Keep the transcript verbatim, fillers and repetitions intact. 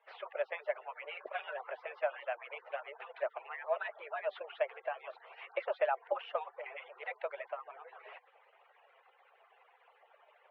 su presencia como ministra, la presencia de la ministra de Industria, Fernanda Garona, y varios subsecretarios. Eso es el apoyo eh, indirecto que le está dando el gobierno.